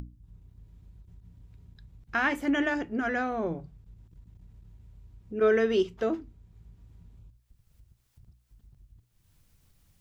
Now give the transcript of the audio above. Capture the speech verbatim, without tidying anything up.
Ah, ese no lo, no lo, no lo he visto.